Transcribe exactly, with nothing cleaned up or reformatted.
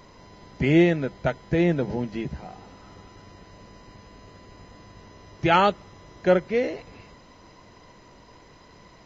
तेन तकतेन भूंजी था। त्याग करके